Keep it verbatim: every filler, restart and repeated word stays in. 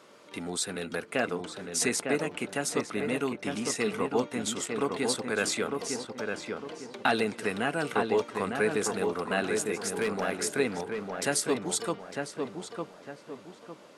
En el mercado, se espera que Tesla primero utilice el robot en sus propias operaciones. Al entrenar al robot con redes neuronales de extremo a extremo, Tesla busca